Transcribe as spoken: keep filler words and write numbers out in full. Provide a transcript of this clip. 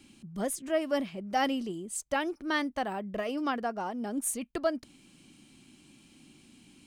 Bus driver ಹೆದ್ದಾರಿಲಿ stunt man ಥರ drive ಮಾಡ್ದಾಗ ನಂಗ್ ಸಿಟ್ಟು ಬಂತು.